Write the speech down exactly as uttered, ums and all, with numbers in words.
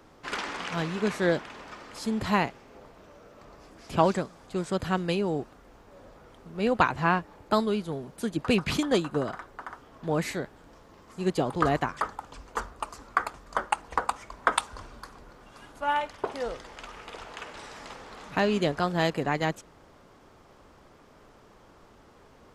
啊，一个是心态调整，就是说他没有没有把它当做一种自己被拼的一个模式、一个角度来打。Five two。还有一点，刚才给大家。